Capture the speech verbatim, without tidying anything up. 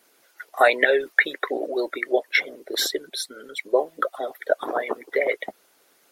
I know people will be watching The Simpsons long after I am dead.